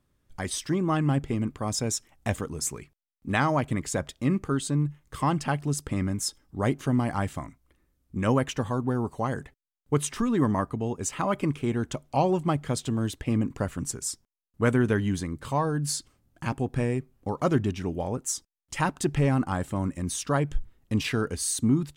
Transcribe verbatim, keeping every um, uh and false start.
I streamlined my payment process effortlessly. Now I can accept in-person, contactless payments right from my iPhone. No extra hardware required. What's truly remarkable is how I can cater to all of my customers' payment preferences. Whether they're using cards, Apple Pay, or other digital wallets, Tap to Pay on iPhone and Stripe ensure a smooth